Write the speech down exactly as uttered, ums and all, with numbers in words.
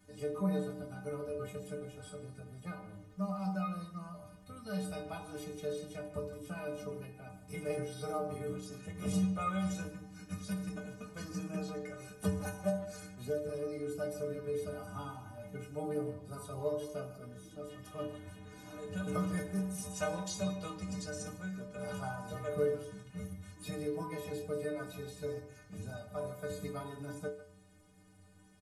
Dziękuję za tę nagrodę, bo się czegoś o sobie dowiedziałem. No a dalej, no trudno jest tak bardzo się cieszyć, jak podliczają człowieka, ile już zrobił. Tego się bałem, że, że będzie narzekał. Że te, już tak sobie myślę, aha, jak już mówią za całokształt, to już czas odchodzić. Ale to więc... całokształt dotychczasowego, tak? Aha, dziękuję. Czyli mogę się spodziewać jeszcze za parę festiwali następnych.